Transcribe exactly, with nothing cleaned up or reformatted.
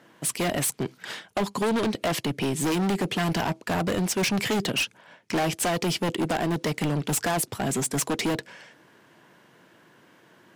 Saskia Esken. Auch Grüne und F D P sehen die geplante Abgabe inzwischen kritisch. Gleichzeitig wird über eine Deckelung des Gaspreises diskutiert.